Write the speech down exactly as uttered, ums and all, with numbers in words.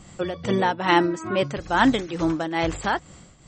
ሁለት እና በ25 ሜትር ባንድ እንዲሁም በናይል ሳት